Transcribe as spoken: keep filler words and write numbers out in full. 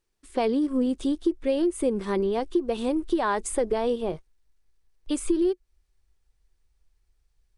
फैली हुई थी कि प्रेम सिंघानिया की बहन की आज सगाई है, इसीलिए